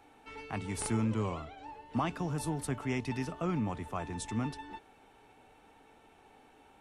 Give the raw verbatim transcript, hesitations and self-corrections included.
and Yusun Dur. Michael has also created his own modified instrument,